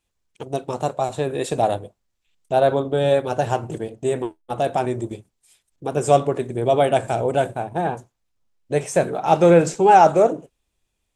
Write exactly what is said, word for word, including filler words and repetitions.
আপনার মাথার পাশে এসে দাঁড়াবে, দাঁড়ায় বলবে, মাথায় হাত দিবে, দিয়ে মাথায় পানি দিবে, মাথায় জল পটি দিবে, বাবা এটা খা ওটা খা, হ্যাঁ। দেখছেন, আদরের সময় আদর,